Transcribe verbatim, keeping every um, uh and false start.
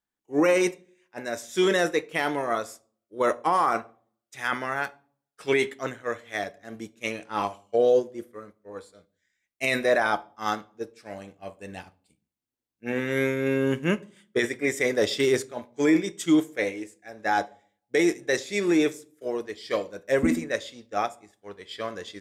Great. And as soon as the cameras were on, Tamara clicked on her head and became a whole different person. Ended up on the throwing of the napkin. Mm-hmm. Basically saying that she is completely two-faced and that that she lives for the show, that everything that she does is for the show, and that she's